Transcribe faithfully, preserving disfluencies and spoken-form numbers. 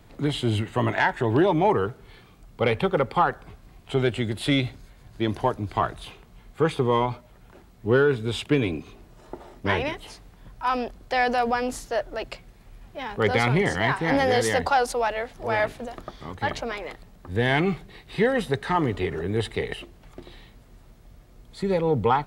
This is from an actual real motor, but I took it apart so that you could see the important parts. First of all, where's the spinning magnets? Um, they're the ones that, like, yeah, right down ones. here, right yeah. there. And then there there's the coils of wire, wire right. for the okay. electromagnet. Then here's the commutator in this case. See that little black